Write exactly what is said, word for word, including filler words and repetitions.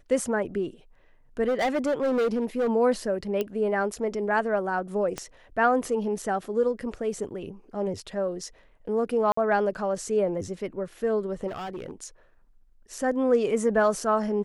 This might be, but it evidently made him feel more so to make the announcement in rather a loud voice, balancing himself a little complacently on his toes, and looking all around the Colosseum as if it were filled with an audience. Suddenly Isabel saw him